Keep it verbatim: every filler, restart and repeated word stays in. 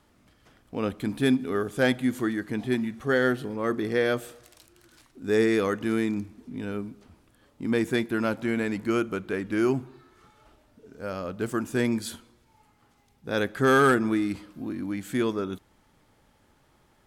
I want to continue, or thank you for your continued prayers on our behalf. They are doing, you know, you may think they're not doing any good, but they do. Uh, different things that occur, and we, we, we feel that it's